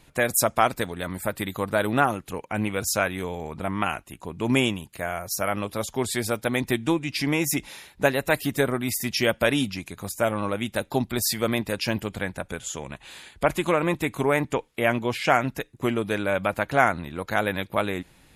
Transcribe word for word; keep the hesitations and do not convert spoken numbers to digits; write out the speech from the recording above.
terza parte vogliamo infatti ricordare un altro anniversario drammatico. Domenica saranno trascorsi esattamente dodici mesi dagli attacchi terroristici a Parigi che costarono la vita complessivamente a centotrenta persone. Particolarmente cruento e angosciante quello del Bataclan, il locale nel quale